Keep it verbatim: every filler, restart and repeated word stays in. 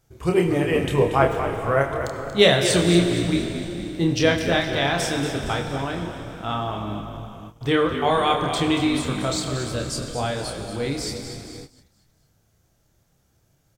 Putting it into a pipeline, correct? Yeah, yes. So we, we inject that gas into the pipeline. Um, there are opportunities for customers that supply us with waste.